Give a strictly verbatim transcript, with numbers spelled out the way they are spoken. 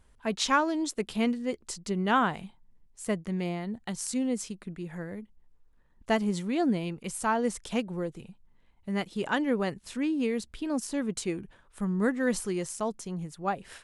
"I challenge the candidate to deny," said the man as soon as he could be heard, "that his real name is Silas Kegworthy, and that he underwent three years' penal servitude for murderously assaulting his wife."